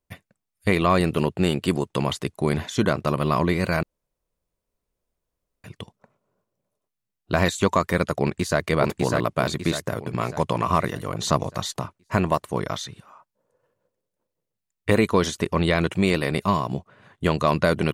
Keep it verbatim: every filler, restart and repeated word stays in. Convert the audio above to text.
ei laajentunut niin kivuttomasti kuin sydäntalvella oli erään. Lähes joka kerta, kun isä kevätpuolella pääsi pistäytymään kotona Harjajoen Savotasta, hän vatvoi asiaa. Erikoisesti on jäänyt mieleeni aamu, jonka on täytynyt